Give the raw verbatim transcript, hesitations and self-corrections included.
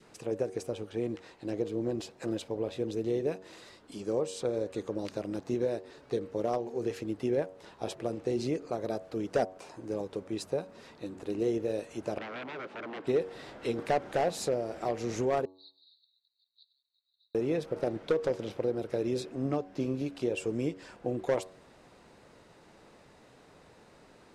És realitat que està succeint en aquests moments en les poblacions de Lleida i dos, que com a alternativa temporal o definitiva es plantegi la gratuïtat de l'autopista entre Lleida i Tarragona, de forma que en cap cas els usuaris, per tant tot el transport de mercaderies no tingui que assumir un cost